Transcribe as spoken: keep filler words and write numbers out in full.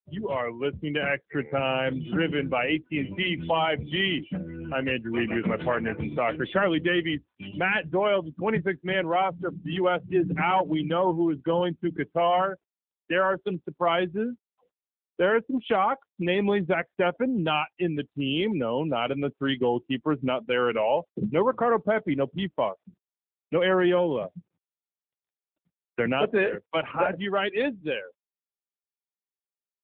You are listening to Extra Time, driven by A T and T five G. I'm Andrew Levy with my partners in soccer, Charlie Davies, Matt Doyle. The twenty-six man roster for the U S is out. We know who is going to Qatar. There are some surprises. There are some shocks, namely Zach Steffen, not in the team. No, not in the three goalkeepers, not there at all. No Ricardo Pepi, no P F O S, no Areola. They're not That's there. It. But Haji Wright is there.